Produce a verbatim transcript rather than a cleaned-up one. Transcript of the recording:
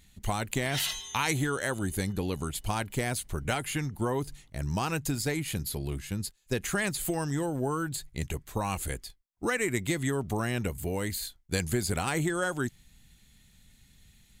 podcast, I Hear Everything delivers podcast production, growth, and monetization solutions that transform your words into profit. Ready to give your brand a voice? Then visit I Hear Everything.